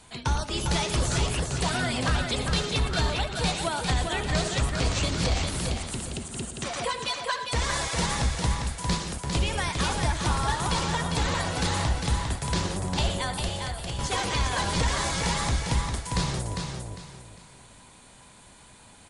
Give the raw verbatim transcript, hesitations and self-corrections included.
All these guys will waste time. I just wink and blow a kiss while other girls just bitch and diss. Come get, come get. Give me my alcohol. A L H O L.